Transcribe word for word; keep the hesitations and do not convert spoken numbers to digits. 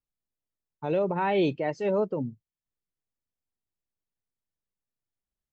Hello भाई, कैसे हो तुम?